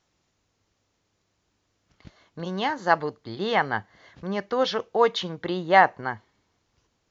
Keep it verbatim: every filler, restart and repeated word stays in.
меня зовут лена мне тоже очень приятно